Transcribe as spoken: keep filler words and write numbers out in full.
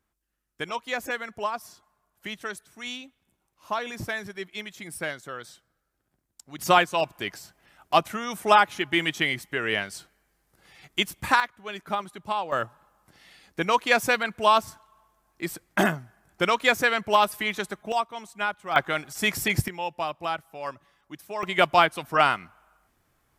The Nokia seven Plus features three highly sensitive imaging sensors with Zeiss optics, a true flagship imaging experience. It's packed when it comes to power. The Nokia seven Plus is the Nokia seven Plus features the Qualcomm Snapdragon six sixty mobile platform with four gigabytes of RAM.